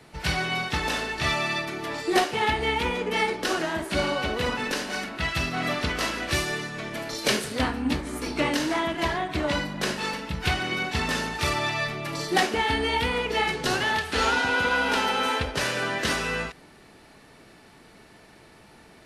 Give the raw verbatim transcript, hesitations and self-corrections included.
Lo que alegra el corazón es la música en la radio. La que alegra el corazón.